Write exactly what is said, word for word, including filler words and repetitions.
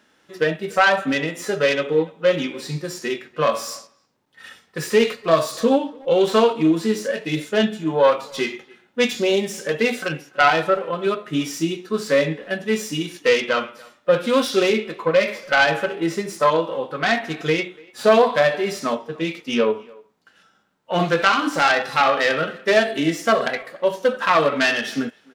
twenty-five minutes available when using the Stick Plus. The Stick Plus two also uses a different U A R T chip, which means a different driver on your P C to send and receive data, but usually the correct driver is installed automatically, so that is not a big deal. On the downside, however, there is the lack of the power management.